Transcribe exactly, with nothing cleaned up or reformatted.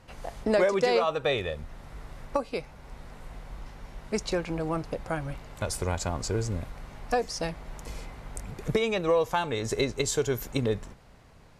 No, Where today... would you rather be then? Oh, here. With children at Wanstead Primary. That's the right answer, isn't it? Hope so. Being in the royal family is, is, is sort of, you know,